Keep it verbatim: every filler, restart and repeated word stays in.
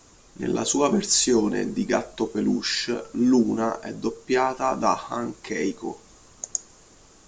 Nella sua versione di gatto peluche, Luna è doppiata da Han Keiko.